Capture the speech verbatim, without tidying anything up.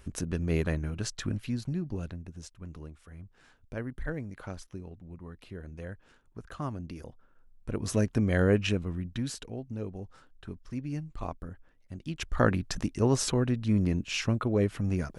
Efforts had been made, I noticed, to infuse new blood into this dwindling frame by repairing the costly old woodwork here and there with common deal, but it was like the marriage of a reduced old noble to a plebeian pauper, and each party to the ill-assorted union shrunk away from the other.